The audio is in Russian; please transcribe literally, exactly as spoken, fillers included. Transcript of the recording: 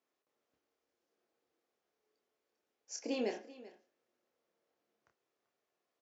скример